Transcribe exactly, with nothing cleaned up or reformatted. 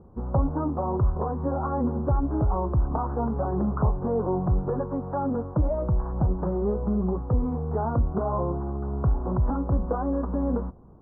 Unterm Bauch rollte eine Sandel auf, mach an deinem Kopf herum. Wenn es nicht anders geht, dann drehe die Musik ganz laut und tanze deine Seele.